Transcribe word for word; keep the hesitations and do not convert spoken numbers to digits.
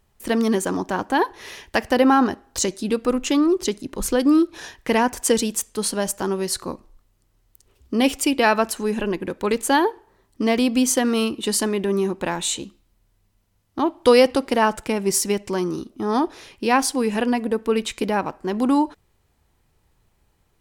extrémně nezamotáte, tak tady máme třetí doporučení, třetí poslední, krátce říct to své stanovisko. Nechci dávat svůj hrnek do police, nelíbí se mi, že se mi do něho práší. No, to je to krátké vysvětlení. Jo? Já svůj hrnek do poličky dávat nebudu,